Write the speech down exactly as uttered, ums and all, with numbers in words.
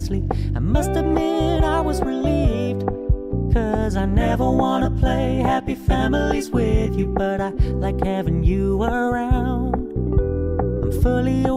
I must admit I was relieved, 'cause I never wanna play happy families with you, but I like having you around. I'm fully